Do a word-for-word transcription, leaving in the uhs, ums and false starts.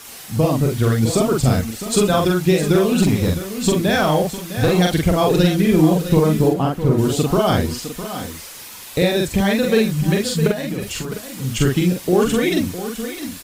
bump during the summertime. So now they're getting, they're losing again. So now they have to come out with a new quote-unquote October surprise. And it's kind of a mixed bag of tri- tricking or treating.